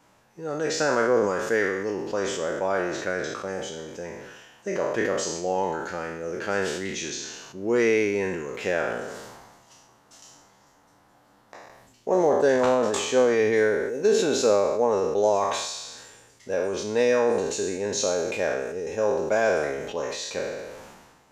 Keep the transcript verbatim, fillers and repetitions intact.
You know, next time I go to my favorite little place where I buy these kinds of clamps and everything, I think I'll pick up some longer kind, you know, the kind that reaches way into a cabinet. One more thing I wanted to show you here. This is uh, one of the blocks that was nailed to the inside of the cabinet. It held the battery in place, kept